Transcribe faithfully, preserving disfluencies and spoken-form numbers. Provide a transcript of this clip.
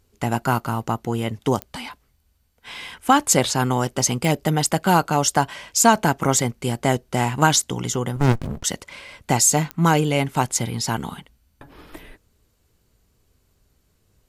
merkittävä kaakaopapujen tuottaja. Fazer sanoo, että sen käyttämästä kaakaosta sata prosenttia täyttää vastuullisuuden vaatimukset. Tässä Maileen Fazerin sanoin.